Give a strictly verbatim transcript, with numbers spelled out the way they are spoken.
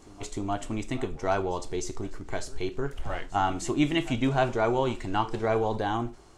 too much. When you think of drywall, it's basically compressed paper. Right. Um, so even if you do have drywall, you can knock the drywall down,